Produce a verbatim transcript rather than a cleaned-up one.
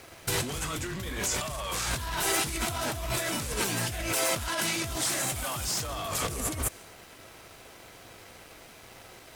one hundred minutes of non-stop.